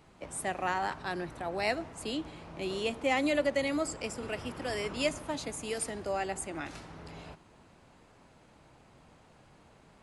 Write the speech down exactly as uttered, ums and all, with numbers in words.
cerrada a nuestra web, ¿sí? Y este año lo que tenemos es un registro de diez fallecidos en toda la semana.